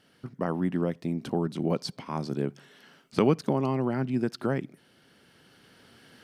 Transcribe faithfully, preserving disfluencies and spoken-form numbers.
by redirecting towards what's positive. So what's going on around you that's great?